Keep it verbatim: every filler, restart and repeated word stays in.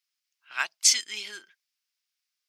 rettidighed